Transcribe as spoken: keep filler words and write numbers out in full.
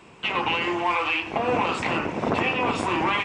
Arguably one of the oldest continuously